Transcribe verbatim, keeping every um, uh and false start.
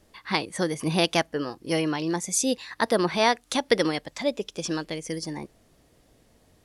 はい、そうですね。ヘアキャップも用意もありますし、あとはもうヘアキャップでもやっぱ垂れてきてしまったりするじゃない